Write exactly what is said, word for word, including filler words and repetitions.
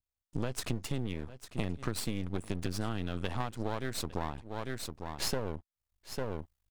Let's continue, Let's continue and proceed with the design of the hot water supply. Water supply. So, so,